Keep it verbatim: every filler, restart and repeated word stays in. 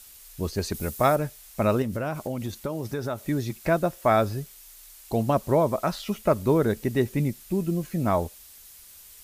Você se prepara para lembrar onde estão os desafios de cada fase, com uma prova assustadora que define tudo no final.